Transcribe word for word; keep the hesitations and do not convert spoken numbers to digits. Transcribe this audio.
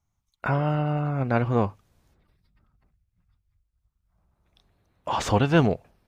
ああ、なるほど。あ、それでも。